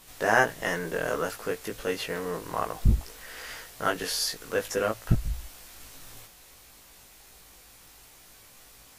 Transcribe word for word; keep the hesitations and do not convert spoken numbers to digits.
that, and uh, left click to place your model. Now just lift it up.